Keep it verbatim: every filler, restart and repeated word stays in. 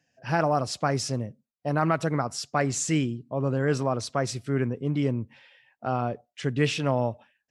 had a lot of spice in it. And I'm not talking about spicy, although there is a lot of spicy food in the Indian uh, traditional